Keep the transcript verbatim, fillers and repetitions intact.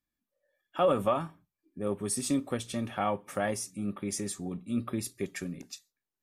However, the opposition questioned how price increases would increase patronage.